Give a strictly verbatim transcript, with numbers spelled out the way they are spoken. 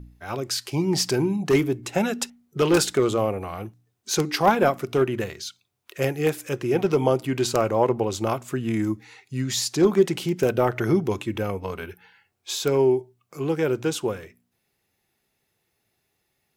Alex Kingston, David Tennant, the list goes on and on. So try it out for thirty days. And if at the end of the month you decide Audible is not for you, you still get to keep that Doctor Who book you downloaded. So look at it this way.